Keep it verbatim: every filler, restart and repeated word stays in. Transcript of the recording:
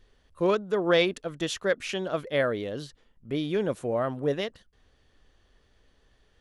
Could the rate of description of areas be uniform with it?